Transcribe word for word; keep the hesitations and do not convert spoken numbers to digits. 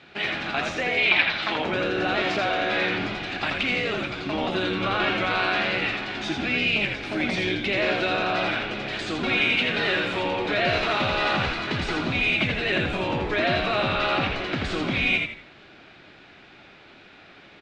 I'd stay for a lifetime. I'd give more than my pride to be free together, so we can live forever, so we can live forever.